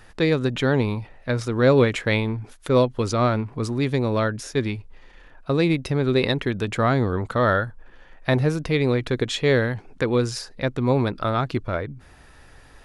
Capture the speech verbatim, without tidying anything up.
Day of the journey, as the railway train Philip was on was leaving a large city, a lady timidly entered the drawing-room car and hesitatingly took a chair that was at the moment unoccupied.